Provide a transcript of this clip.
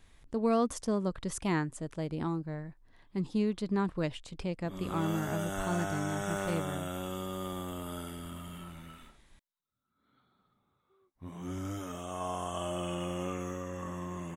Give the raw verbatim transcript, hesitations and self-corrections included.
The world still looked askance at Lady Ongar, and Hugh did not wish to take up the armour of a paladin in her favour.